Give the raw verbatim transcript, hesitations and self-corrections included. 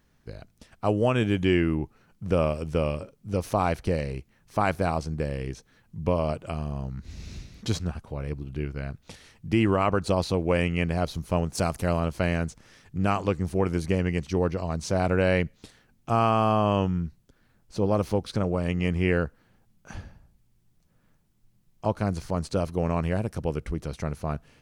that. I wanted to do the the the five K, five thousand days, but um, just not quite able to do that. D. Roberts also weighing in to have some fun with South Carolina fans. Not looking forward to this game against Georgia on Saturday. Um, so a lot of folks kind of weighing in here. All kinds of fun stuff going on here. I had a couple other tweets I was trying to find.